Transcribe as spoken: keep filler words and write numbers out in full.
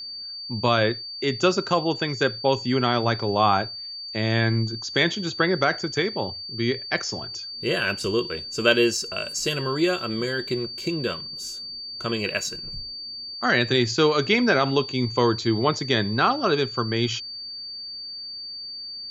but it does a couple of things that both you and I like a lot. And expansion, just bring it back to the table. It'd be excellent. Yeah, absolutely. So that is uh, Santa Maria American Kingdoms coming at Essen. All right, Anthony. So a game that I'm looking forward to, once again, not a lot of information